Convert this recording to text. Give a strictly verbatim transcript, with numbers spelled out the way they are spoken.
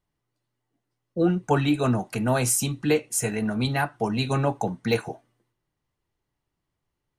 Un polígono que no es simple se denomina polígono complejo.